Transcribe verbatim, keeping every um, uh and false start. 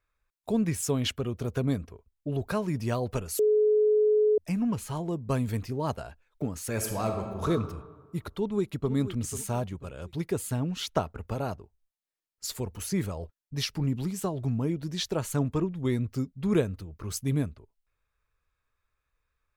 Condições para o tratamento. O local ideal para em numa sala bem ventilada, com acesso à água corrente e que todo o equipamento necessário para a aplicação está preparado. Se for possível, disponibilize algum meio de distração para o doente durante o procedimento.